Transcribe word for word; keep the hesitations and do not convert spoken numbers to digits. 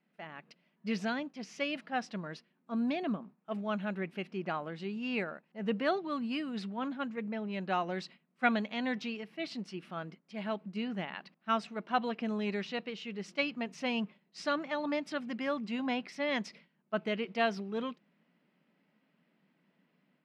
fact, designed to save customers a minimum of one hundred fifty dollars a year. The bill will use one hundred million dollars from an energy efficiency fund to help do that. House Republican leadership issued a statement saying some elements of the bill do make sense, but that it does little